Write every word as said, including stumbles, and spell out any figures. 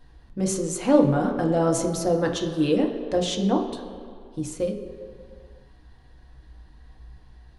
"Missus Helmer allows him so much a year, does she not?" he said.